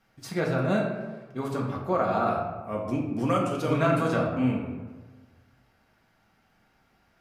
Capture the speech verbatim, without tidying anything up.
이 책에서는 이거 좀 바꿔라. 아, 문, 문안 조작. 문안 조작. 음.